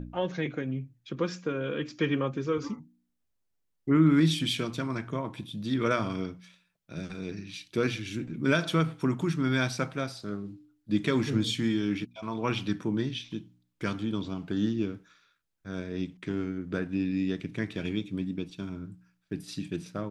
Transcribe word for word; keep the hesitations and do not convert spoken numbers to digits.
entre inconnus. Je sais pas si tu as expérimenté ça aussi. Oui, oui, oui, je, je suis entièrement d'accord. Et puis tu te dis, voilà, euh, euh, je- toi, je- je- là, tu vois, pour le coup, je me mets à sa place. Euh, des cas où je me Mhm. suis, euh, j'étais à un endroit, j'étais paumé, j'étais perdu dans un pays, euh, euh, et que bah, des- il y a quelqu'un qui est arrivé qui m'a dit, bah tiens, euh, faites ci, faites ça.